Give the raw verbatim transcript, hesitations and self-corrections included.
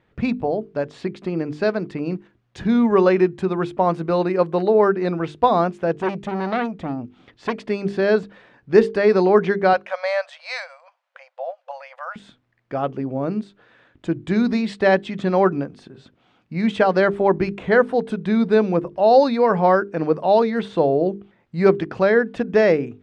People, that's sixteen and seventeen, two related to the responsibility of the Lord in response, that's eighteen and nineteen. sixteen says, this day the Lord your God commands you, people, believers, godly ones, to do these statutes and ordinances. You shall therefore be careful to do them with all your heart and with all your soul. You have declared today